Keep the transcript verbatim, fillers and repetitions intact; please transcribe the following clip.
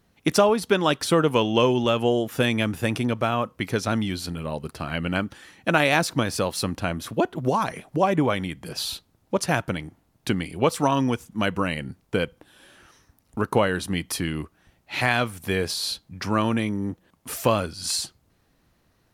It's always been like sort of a low level thing I'm thinking about because I'm using it all the time. And I'm, and I ask myself sometimes, what, why, why do I need this? What's happening to me? What's wrong with my brain that requires me to have this droning fuzz